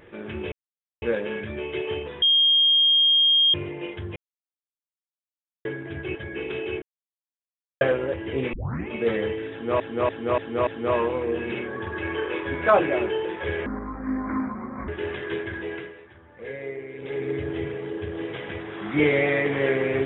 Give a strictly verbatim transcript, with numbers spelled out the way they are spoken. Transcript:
No, no, no, no, no. Italia. Eh, viene.